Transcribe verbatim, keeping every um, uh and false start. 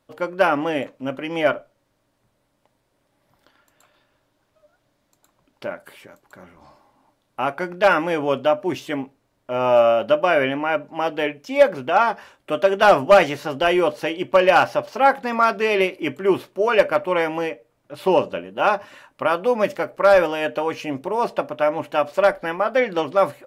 Когда мы, например, так, сейчас покажу. А когда мы вот, допустим, э, добавили модель текст, да, то тогда в базе создается и поля с абстрактной модели, и плюс поле, которое мы создали, да. Продумать, как правило, это очень просто, потому что абстрактная модель должна